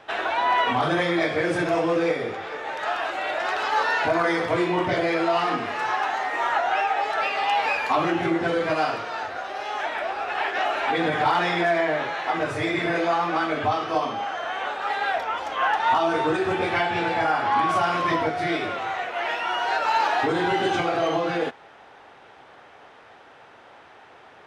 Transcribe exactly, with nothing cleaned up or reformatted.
மதுரையில பேசுகிற போது தன்னுடைய பொய் மூட்டைகளை எல்லாம் அவிழ்த்து விட்டிருக்கிறார். இந்த காலையில அந்த செய்திகள் எல்லாம் நாங்கள் பார்த்தோம். அவர் குறிப்பிட்டு காட்டியிருக்கிறார். மின்சாரத்தை பற்றி குறிப்பிட்டு சொல்லுகிற போது